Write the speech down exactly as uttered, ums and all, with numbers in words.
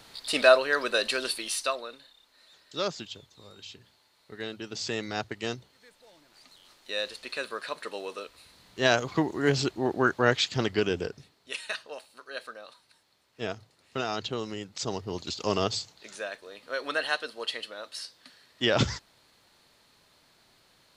Team battle here with uh, Joseph V. Stalin. Здравствуйте, товарищи. We're gonna do the same map again. Yeah, just because we're comfortable with it. Yeah, we're we're, we're actually kind of good at it. Yeah, well, for, yeah, for now. Yeah, for now until we meet someone who will just own us. Exactly. When that happens, we'll change maps. Yeah.